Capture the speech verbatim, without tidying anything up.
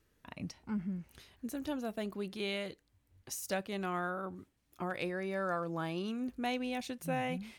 Mm-hmm. And sometimes I think we get stuck in our our area or our lane, maybe I should say, mm-hmm.